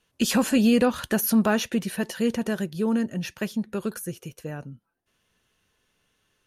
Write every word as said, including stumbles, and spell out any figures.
Ich hoffe jedoch, dass zum Beispiel die Vertreter der Regionen entsprechend berücksichtigt werden.